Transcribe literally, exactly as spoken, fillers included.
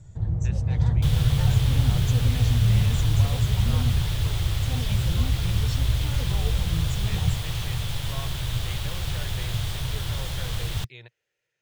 This next week. In